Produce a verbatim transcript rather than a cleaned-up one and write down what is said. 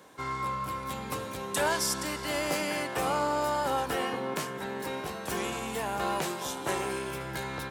Dusty day dawning, three hours late.